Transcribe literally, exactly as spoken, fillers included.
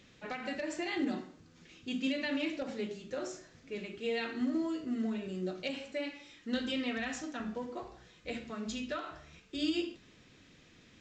La parte trasera no. Y tiene también estos flequitos que le queda muy muy lindo. Este no tiene brazo tampoco, es ponchito y